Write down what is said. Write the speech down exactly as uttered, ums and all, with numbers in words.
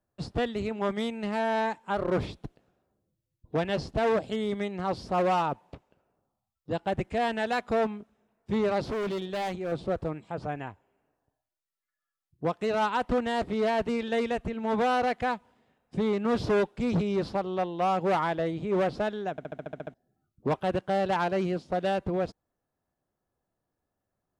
نستلهم منها الرشد ونستوحي منها الصواب. لقد كان لكم في رسول الله أسوة حسنة. وقراءتنا في هذه الليلة المباركة في نسكه صلى الله عليه وسلم، وقد قال عليه الصلاة والسلام: